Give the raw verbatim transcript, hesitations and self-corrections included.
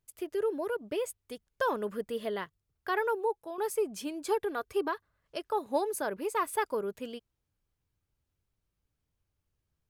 ସ୍ଥିତିରୁ ମୋର ବେଶ୍ ତିକ୍ତ ଅନୁଭୂତି ହେଲା, କାରଣ ମୁଁ କୌଣସି ଝିଞ୍ଝଟ ନଥିବା ଏକ ହୋମ୍ ସର୍ଭିସ୍ ଆଶା କରୁଥିଲି।